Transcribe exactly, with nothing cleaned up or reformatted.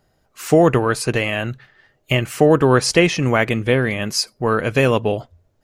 Four-door sedan and four-door station wagon variants were available.